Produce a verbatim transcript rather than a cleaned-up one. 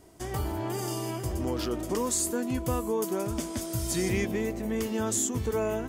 Может, просто непогода теребит меня с утра,